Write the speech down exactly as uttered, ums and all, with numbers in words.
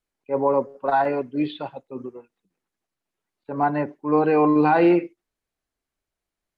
केवल प्राय दुईश हाथ दूर से माने कूल रे ओह्लाई